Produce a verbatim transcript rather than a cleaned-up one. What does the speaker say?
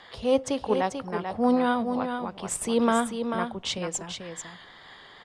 keti, kula na kunywa, wa kisima na kucheza.